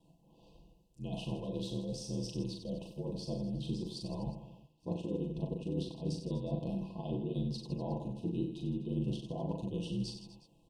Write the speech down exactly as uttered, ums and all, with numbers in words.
National Weather Service says to expect four to seven inches of snow. Fluctuating temperatures, ice buildup, and high winds could all contribute to dangerous travel conditions.